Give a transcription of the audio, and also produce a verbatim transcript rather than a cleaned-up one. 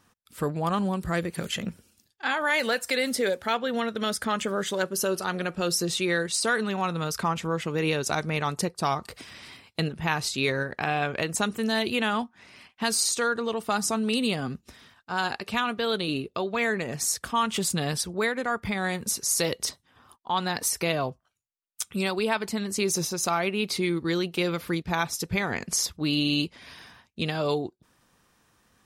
for one-on-one private coaching. All right, let's get into it. Probably one of the most controversial episodes I'm going to post this year. Certainly one of the most controversial videos I've made on TikTok in the past year. Uh, and something that, you know, has stirred a little fuss on Medium. Uh, accountability, awareness, consciousness. Where did our parents sit on that scale? You know, we have a tendency as a society to really give a free pass to parents. We, you know,